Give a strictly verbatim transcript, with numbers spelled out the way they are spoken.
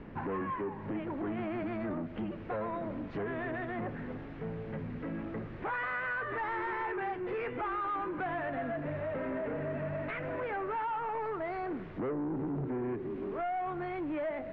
There's a big wheel keep on turning. Proud Mary keep on burning. And we're rolling, rolling, rolling, yeah.